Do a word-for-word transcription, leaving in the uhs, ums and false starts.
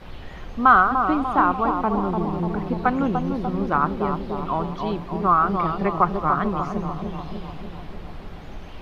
Ma pensavo ai pannolini, perché i pannolini sono usati oggi fino anche a tre quattro anni, se no.